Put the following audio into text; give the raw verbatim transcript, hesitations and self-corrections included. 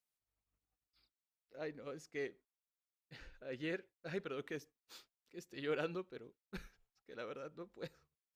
Ay, no, es que ayer, ay, perdón que, es- que esté llorando, pero es que la verdad no puedo.